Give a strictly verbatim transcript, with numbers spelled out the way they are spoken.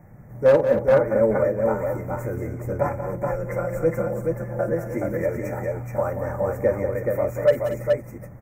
Welcome, welcome, welcome back into the transmitter. And this G P O chap by now is getting a bit frustrated.